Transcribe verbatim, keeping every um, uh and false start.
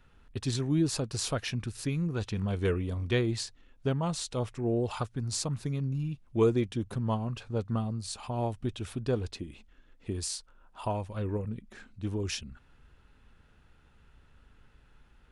It is a real satisfaction to think that in my very young days there must, after all, have been something in me worthy to command that man's half-bitter fidelity, his half-ironic devotion.